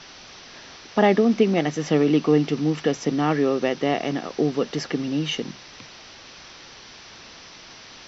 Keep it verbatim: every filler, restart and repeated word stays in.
But I don't think we're necessarily going to move to a scenario where there is an overt discrimination.